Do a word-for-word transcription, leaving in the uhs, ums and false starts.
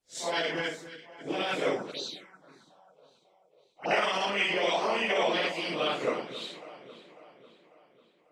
side with leftovers. I don't know how many of y'all, how many of y'all like to eat leftovers?